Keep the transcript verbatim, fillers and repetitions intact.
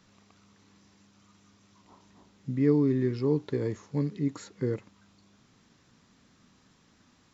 белый или желтый айфон икс эр